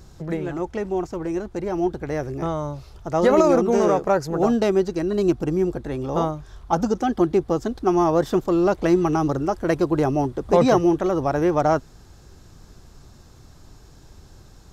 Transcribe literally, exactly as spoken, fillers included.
இப்படிங்களா? No claim bonus அப்படிங்கிறது பெரிய amount கிடையாதுங்க. அதாவது ஒன் டேமேஜுக்கு என்ன நீங்கள் ப்ரீமியம் கட்டுறீங்களோ அதுக்கு தான் டுவெண்ட்டி பர்சன்ட் நம்ம வருஷம் ஃபுல்லாக கிளைம் பண்ணாமல் இருந்தால் கிடைக்கக்கூடிய அமௌண்ட். பெரிய அமௌண்ட்டில் அது வரவே வராது.